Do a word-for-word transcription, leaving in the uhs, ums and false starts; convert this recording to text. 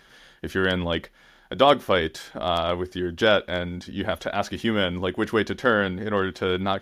If you're in like a dogfight uh, with your jet and you have to ask a human like which way to turn in order to not